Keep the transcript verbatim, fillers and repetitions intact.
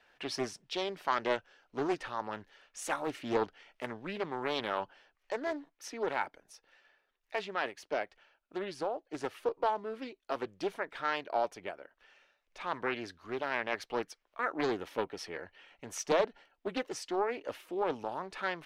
actresses Jane Fonda, Lily Tomlin, Sally Field, and Rita Moreno, and then see what happens. As you might expect, the result is a football movie of a different kind altogether. Tom Brady's gridiron exploits aren't really the focus here. Instead, we get the story of four longtime